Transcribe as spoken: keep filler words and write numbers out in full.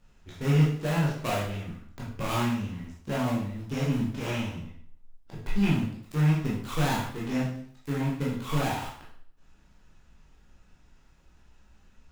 If they had satisfied him by buying and selling and getting gain, to pin strength and craft against strength and craft,